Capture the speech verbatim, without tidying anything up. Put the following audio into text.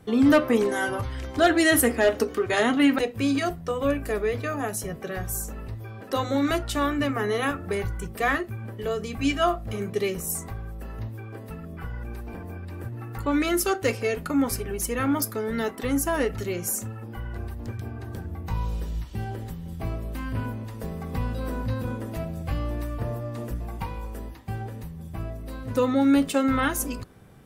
Lindo peinado. No olvides dejar tu pulgar arriba. Cepillo todo el cabello hacia atrás. Tomo un mechón de manera vertical, lo divido en tres. Comienzo a tejer como si lo hiciéramos con una trenza de tres. Tomo un mechón más y